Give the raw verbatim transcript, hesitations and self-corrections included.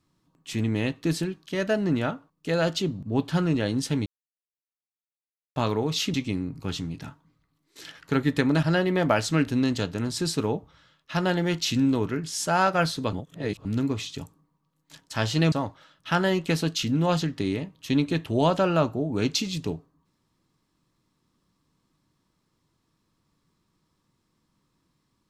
주님의 뜻을 깨닫느냐 깨닫지 못하느냐인 셈이 바로 시직인 것입니다. 그렇기 때문에 하나님의 말씀을 듣는 자들은 스스로 하나님의 진노를 쌓아갈 수밖에 없는 것이죠. 자신의 하나님께서 진노하실 때에 주님께 도와달라고 외치지도